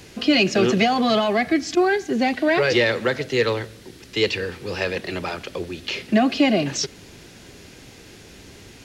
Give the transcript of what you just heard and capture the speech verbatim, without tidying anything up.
No kidding. So mm-hmm. it's available at all record stores? Is that correct? Right. Yeah, Record Theater Theater will have it in about a week. No kidding. Yes.